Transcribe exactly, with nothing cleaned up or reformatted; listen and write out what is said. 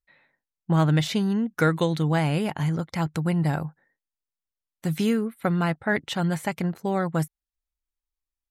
While the machine gurgled away, I looked out the window. The view from my perch on the second floor was